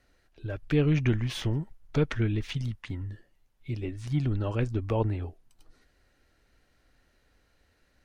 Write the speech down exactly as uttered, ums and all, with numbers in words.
La Perruche de Luçon peuple les Philippines et les îles au nord-est de Bornéo.